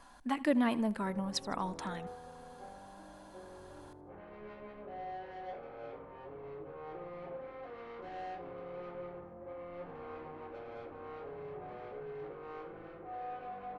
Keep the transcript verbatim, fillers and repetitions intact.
That good night in the garden was for all time.